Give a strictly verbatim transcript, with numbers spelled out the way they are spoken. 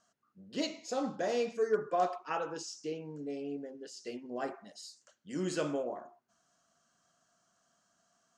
Get some bang for your buck out of the Sting name and the Sting likeness. Use them more.